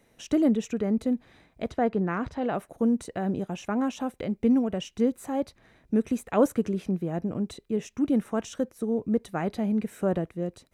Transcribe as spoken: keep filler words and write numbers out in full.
Stillende Studenten etwaige Nachteile aufgrund ähm, ihrer Schwangerschaft, Entbindung oder Stillzeit möglichst ausgeglichen werden und ihr Studienfortschritt somit weiterhin gefördert wird.